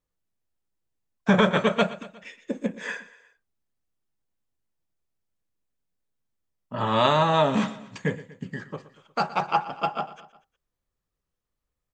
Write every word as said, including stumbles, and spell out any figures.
아, 네, 이거.